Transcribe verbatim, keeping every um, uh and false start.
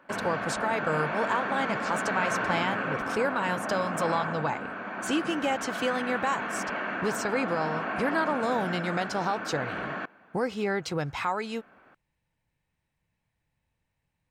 or prescriber will outline a customized plan with clear milestones along the way, so you can get to feeling your best. With Cerebral, you're not alone in your mental health journey. We're here to empower you